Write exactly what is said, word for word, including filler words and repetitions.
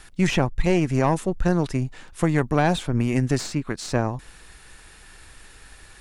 You shall pay the awful penalty for your blasphemy in this secret cell.